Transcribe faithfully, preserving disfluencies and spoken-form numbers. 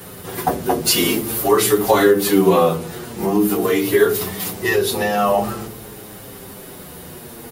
The T, force required to uh, move the weight here, is now